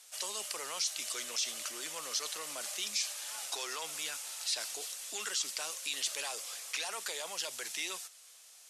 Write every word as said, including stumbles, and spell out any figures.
Todo pronóstico, y nos incluimos nosotros, Martín, Colombia sacó un resultado inesperado. Claro que habíamos advertido